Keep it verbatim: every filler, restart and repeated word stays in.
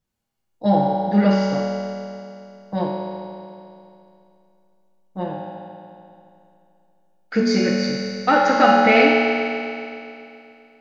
어, 눌렀어. 어, 어. 그치, 그치. 아, 잠깐, 돼?